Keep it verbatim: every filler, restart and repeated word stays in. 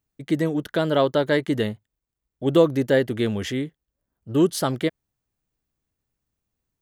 कितें उदकांत रावता काय कितें? उदोक दिताय तुगे म्हशी? दूद सामकें